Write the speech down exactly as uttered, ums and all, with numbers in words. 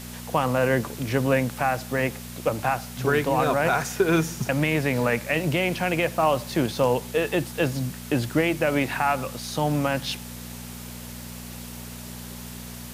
Quan Letter dribbling, fast break, um, pass to Breaking Galan, up right? passes. Amazing, like, and getting, trying to get fouls too. So it, it's, it's, it's great that we have so much